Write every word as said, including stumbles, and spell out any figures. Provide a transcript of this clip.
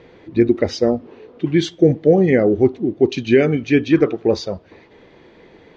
de educação, tudo isso compõe o, o cotidiano e o dia a dia da população.